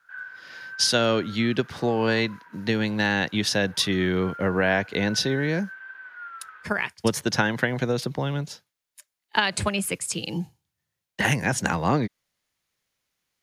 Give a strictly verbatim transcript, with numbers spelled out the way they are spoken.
So you deployed doing that, you said, to Iraq and Syria? Correct. What's the time frame for those deployments? Uh, twenty sixteen. Dang, that's not long ago.